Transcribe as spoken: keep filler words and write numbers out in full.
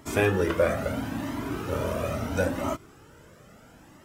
family background uh, that